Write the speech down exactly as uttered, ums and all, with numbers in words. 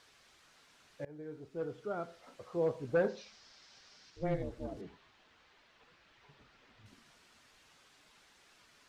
And there's a set of straps across the bench. Right.